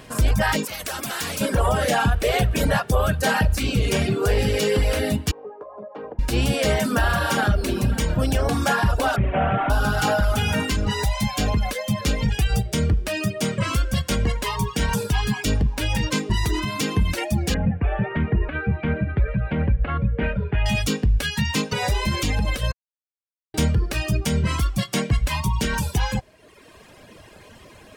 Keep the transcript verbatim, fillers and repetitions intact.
Sikacheka mainoya baby ndapota tiwe tiye mami kunyumba kwa